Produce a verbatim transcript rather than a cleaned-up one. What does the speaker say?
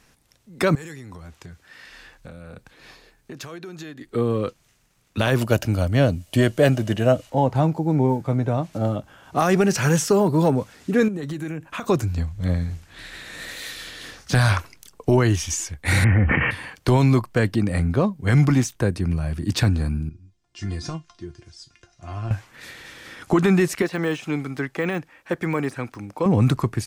매력인 것 같아요. 어, 저희도 이제 어, 라이브 같은 거 하면 뒤에 밴드들이랑 어 다음 곡은 뭐 갑니다. 어, 아 이번에 잘했어. 그거 뭐 이런 얘기들을 하거든요. 네. 자, 오에이시스 Don't Look Back in Anger 웸블리 스타디움 라이브 이천 년 중에서 띄워드렸습니다. 아, 골든디스크에 참여해주시는 분들께는 해피머니 상품권, 원두커피